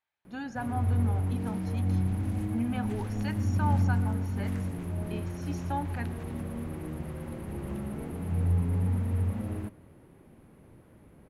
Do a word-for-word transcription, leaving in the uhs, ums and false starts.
Deux amendements identiques, numéros sept cent cinquante-sept et six cent quatorze.